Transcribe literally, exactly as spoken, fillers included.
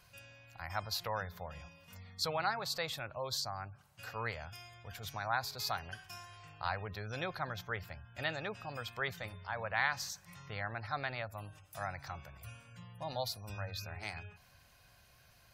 I have a story for you. So when I was stationed at Osan, Korea, which was my last assignment, I would do the newcomers briefing. And in the newcomers briefing, I would ask the airmen how many of them are unaccompanied. Well, most of them raised their hand.